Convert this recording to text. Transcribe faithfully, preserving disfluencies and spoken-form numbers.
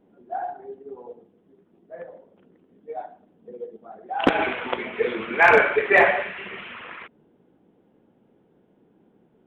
celular, que sea.